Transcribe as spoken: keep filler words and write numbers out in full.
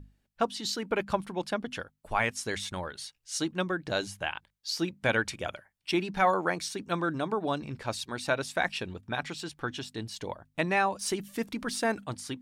Helps you sleep at a comfortable temperature, quiets their snores. Sleep Number does that. Sleep better together. J D Power ranks Sleep Number number one in customer satisfaction with mattresses purchased in-store. And now, save fifty percent on Sleep